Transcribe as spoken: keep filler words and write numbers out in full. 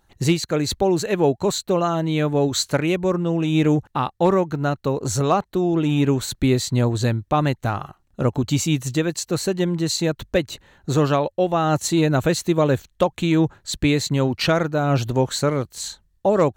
Získali spolu s Evou Kostolániovou striebornú líru a o rok na to zlatú líru s piesňou Zem pamätá. Roku devätnásťstosedemdesiatpäť zožal ovácie na festivale v Tokiu s piesňou Čardáš dvoch srdc. O rok